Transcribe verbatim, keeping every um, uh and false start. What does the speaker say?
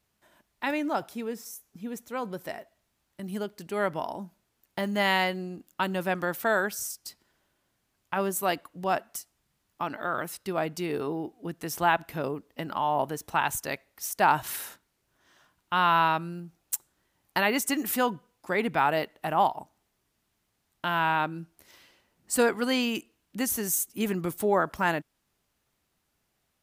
I mean, look, he was he was thrilled with it, and he looked adorable. And then on November first, I was like, what on earth do I do with this lab coat and all this plastic stuff? Um, and I just didn't feel great about it at all. Um, so it really, this is even before Planet